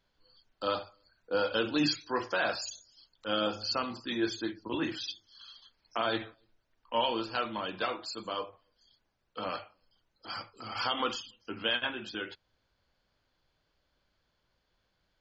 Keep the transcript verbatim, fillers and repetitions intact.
uh, uh, at least profess uh, some theistic beliefs. I always have my doubts about uh, how much advantage they're